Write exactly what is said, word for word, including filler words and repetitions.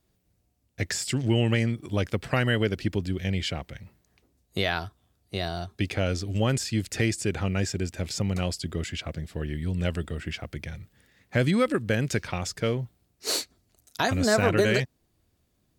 ext- will remain like the primary way that people do any shopping. Yeah. Yeah. Because once you've tasted how nice it is to have someone else do grocery shopping for you, you'll never grocery shop again. Have you ever been to Costco I've on a never Saturday? Been to-